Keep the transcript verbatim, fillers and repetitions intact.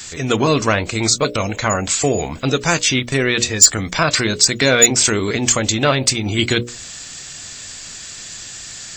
in the world rankings but on current form and the patchy period his compatriots are going through in twenty nineteen he could